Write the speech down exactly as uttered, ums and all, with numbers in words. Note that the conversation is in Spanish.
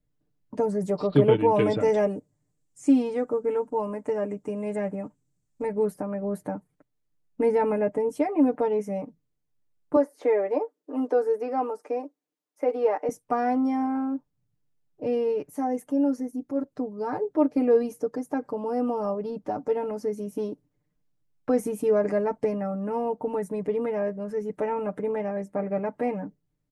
Entonces yo creo que lo Súper puedo meter interesante. al, sí, yo creo que lo puedo meter al itinerario. Me gusta, me gusta. Me llama la atención y me parece, pues, chévere. Entonces digamos que sería España, eh, ¿sabes qué? No sé si Portugal, porque lo he visto que está como de moda ahorita, pero no sé si sí, pues si sí valga la pena o no. Como es mi primera vez, no sé si para una primera vez valga la pena.